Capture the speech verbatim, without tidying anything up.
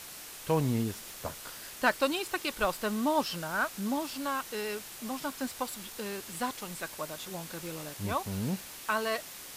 to nie jest tak. Tak, to nie jest takie proste. Można, można, y, można w ten sposób y, zacząć zakładać łąkę wieloletnią, mm-hmm. ale